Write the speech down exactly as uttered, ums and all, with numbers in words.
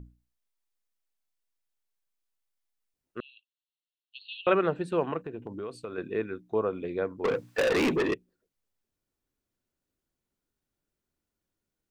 غالبًا في سوبر ماركت يكون بيوصّل للإيه، للقرى اللي جنبه تقريبًا يعني.